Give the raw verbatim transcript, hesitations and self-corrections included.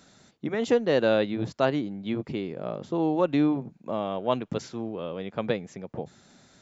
You mentioned that uh, you studied in U K uh, so what do you uh, want to pursue uh, when you come back in Singapore